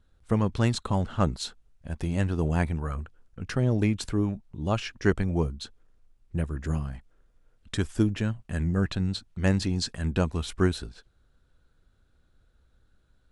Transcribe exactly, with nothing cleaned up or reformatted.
From a place called Hunt's, at the end of the wagon road, a trail leads through lush, dripping woods, never dry, to Thuja and Mertens, Menzies, and Douglas spruces.